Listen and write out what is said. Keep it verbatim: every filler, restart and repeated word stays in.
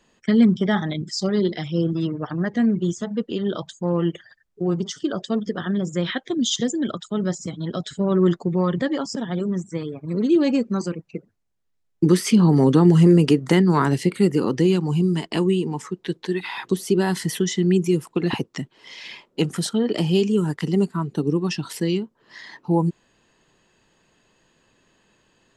اتكلم كده عن انفصال الأهالي وعامة بيسبب ايه للأطفال. وبتشوفي الأطفال بتبقى عاملة ازاي، حتى مش لازم الأطفال بس، يعني الأطفال والكبار ده بيأثر عليهم ازاي؟ يعني قولي لي وجهة نظرك كده. بصي، هو موضوع مهم جدا، وعلى فكرة دي قضية مهمة قوي المفروض تطرح. بصي بقى في السوشيال ميديا وفي كل حتة انفصال الأهالي، وهكلمك عن تجربة شخصية. هو